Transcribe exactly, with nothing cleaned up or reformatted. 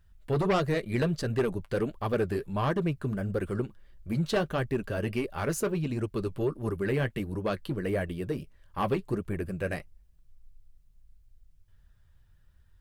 பொதுவாக இளம் சந்திரகுப்தரும் அவரது மாடு மேய்க்கும் நண்பர்களும் விஞ்சா காட்டிற்கு அருகே அரசவையில் இருப்பது போல் ஒரு விளையாட்டை உருவாக்கி விளையாடியதை அவை குறிப்பிடுகின்றன.